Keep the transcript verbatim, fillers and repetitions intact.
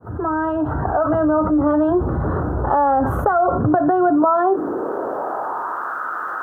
my oatmeal milk and honey uh, soap, but they would like